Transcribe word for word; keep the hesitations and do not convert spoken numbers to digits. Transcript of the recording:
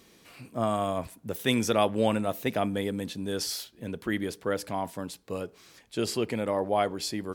uh, the things that I wanted. I think I may have mentioned this in the previous press conference, but just looking at our wide receiver